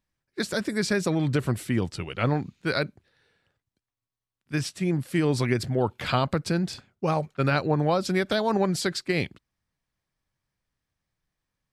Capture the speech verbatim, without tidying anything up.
Just, I think this has a little different feel to it. I don't. I, this team feels like it's more competent well than that one was, and yet that one won six games.